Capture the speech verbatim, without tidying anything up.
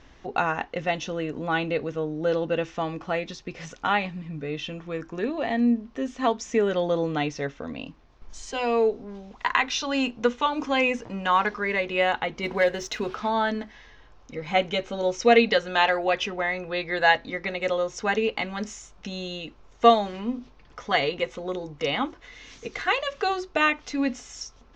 uh, eventually lined it with a little bit of foam clay just because I am impatient with glue, and this helps seal it a little nicer for me. So actually the foam clay is not a great idea. I did wear this to a con. Your head gets a little sweaty, doesn't matter what you're wearing, wig or that, you're gonna get a little sweaty, and once the foam clay gets a little damp, it kind of goes back to its